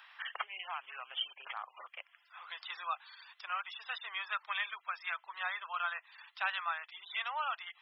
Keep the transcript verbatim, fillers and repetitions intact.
ဒီနေ့ဟာမျိုးတော့မရှိသေးပါဘူးဟုတ်ကဲ့ဟုတ်ကဲ့ကျေးဇူးပါကျွန်တော်တို့ဒီရှစ်ဆယ့်ရှစ်မျိုးဆက်ပွင့်လင်းလူဖွဲ့စည်းကကိုမြားရေးသဘောထားလဲကြားကြပါတယ်ဒီအရင်တော့ဒီ